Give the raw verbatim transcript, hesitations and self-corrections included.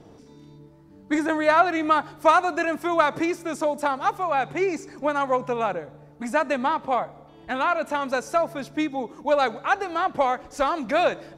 Because in reality, my father didn't feel at peace this whole time. I felt at peace when I wrote the letter because I did my part. And a lot of times as selfish people, we're like, I did my part, so I'm good.